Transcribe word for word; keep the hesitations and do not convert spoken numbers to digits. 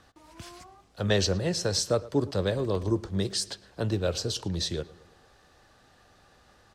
A més a més, ha estat portaveu del Grup Mixt en diverses comissions.